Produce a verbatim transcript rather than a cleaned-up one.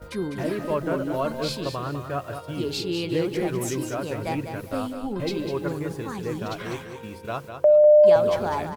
Harry Potter और Azkaban का Asir जे के रोलिंग का तहरीर करता हैरी पॉटर के सिलसिले का एक तीसरा